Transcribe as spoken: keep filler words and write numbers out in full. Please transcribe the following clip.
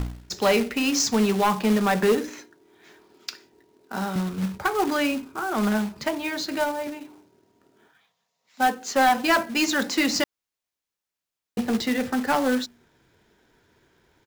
display piece when you walk into my booth. Um, probably, I don't know, ten years ago maybe. But, uh, yep, these are two, make them two different colors.